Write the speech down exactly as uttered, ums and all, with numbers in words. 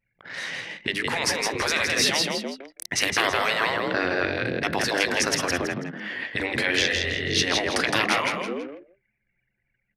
Et du coup, on s'est posé la question s'il n'y avait pas un moyen euh, d'apporter une réponse à ce problème. Et donc, euh, j'ai rencontré Arnaud.